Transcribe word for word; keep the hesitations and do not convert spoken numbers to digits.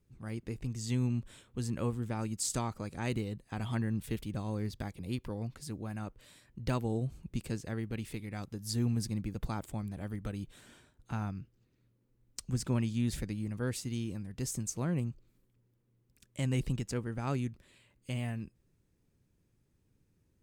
right? They think Zoom was an overvalued stock like I did at one hundred fifty dollars back in April because it went up double because everybody figured out that Zoom was going to be the platform that everybody um, was going to use for the university and their distance learning. And they think it's overvalued. And